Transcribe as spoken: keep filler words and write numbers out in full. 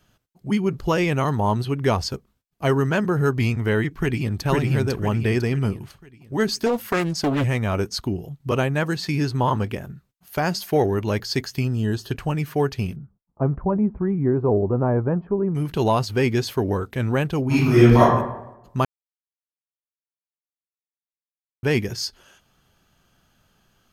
We would play and our moms would gossip. I remember her being very pretty and telling pretty her that one day they move. We're still friends, so we hang out at school, but I never see his mom again. Fast forward like sixteen years to twenty fourteen. I'm twenty-three years old and I eventually moved to Las Vegas for work and rent a weekly apartment. My Vegas.